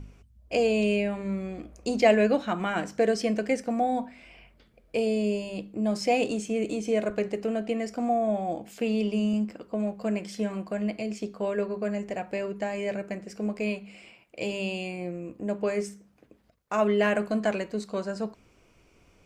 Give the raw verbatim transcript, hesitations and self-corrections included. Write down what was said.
Em, y ya luego jamás, pero siento que es como, eh, no sé, y si, y si de repente tú no tienes como feeling, como conexión con el psicólogo, con el terapeuta, y de repente es como que em, no puedes hablar o contarle tus cosas o